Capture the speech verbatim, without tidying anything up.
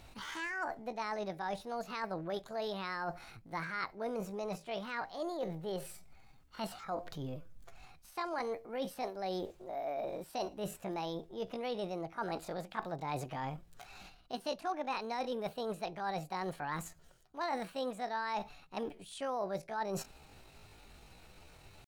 how the daily devotionals, how the weekly, how the Heart Women's Ministry, how any of this has helped you. Someone recently uh, sent this to me. You can read it in the comments. It was a couple of days ago. It said, talk about noting the things that God has done for us. One of the things that I am sure was God in